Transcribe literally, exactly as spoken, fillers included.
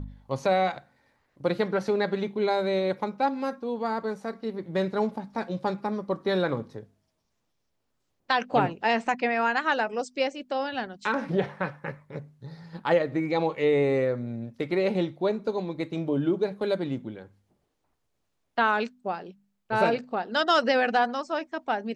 O sea, por ejemplo, hacer una película de fantasma, tú vas a pensar que vendrá un, fasta- un fantasma por ti en la noche, Tal ¿o cual, no? hasta que me van a jalar los pies y todo en la noche. Ah, ya. Ah, ya, digamos, eh, te crees el cuento como que te involucras con la película. Tal cual, O sea, tal cual. No, no, de verdad no soy capaz.